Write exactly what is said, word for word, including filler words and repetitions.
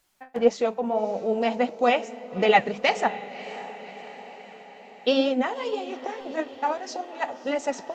falleció como un mes después de la tristeza. Y nada, y ahí está. Ahora son las esposas.